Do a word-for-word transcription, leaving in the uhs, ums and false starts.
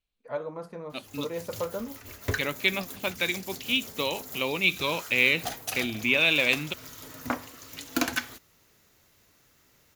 ¿Algo más que nos no, podría no, estar faltando? Creo que nos faltaría un poquito. Lo único es que el día del evento